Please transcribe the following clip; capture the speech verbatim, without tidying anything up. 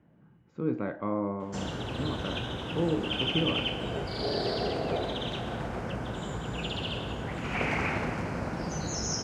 So it's like, uh, then was like, oh, okay what?